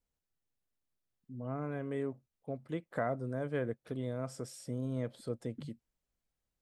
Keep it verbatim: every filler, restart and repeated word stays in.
Mano, é meio complicado, né, velho? Criança assim, a pessoa tem que